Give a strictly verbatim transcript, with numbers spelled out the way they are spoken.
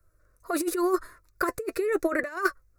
ஐயோ, கத்திய கீழே போடுடா.